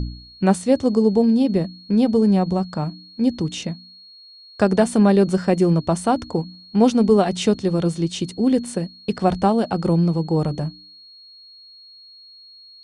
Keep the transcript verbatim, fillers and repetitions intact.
На светло-голубом небе не было ни облака, ни тучи. Когда самолет заходил на посадку, можно было отчетливо различить улицы и кварталы огромного города.